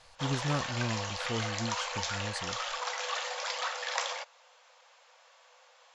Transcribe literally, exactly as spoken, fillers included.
It was not long before he reached the houses.